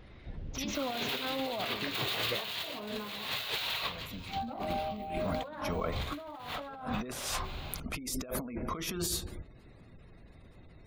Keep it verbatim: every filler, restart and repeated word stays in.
其实我看我。Right, joy. This piece definitely pushes